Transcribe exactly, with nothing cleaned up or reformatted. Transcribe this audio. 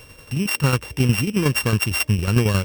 Dienstag, den siebenundzwanzigsten Januar